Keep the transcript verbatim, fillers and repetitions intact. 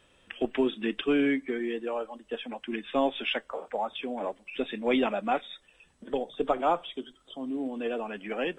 propose des trucs, il y a des revendications dans tous les sens, chaque corporation, alors tout ça c'est noyé dans la masse. Bon, c'est pas grave, puisque de toute façon nous on est là dans la durée,